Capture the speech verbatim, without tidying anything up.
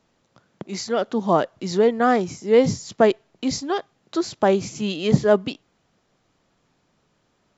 it's not too hot. It's very nice. Very spi- it's not too spicy. It's a bit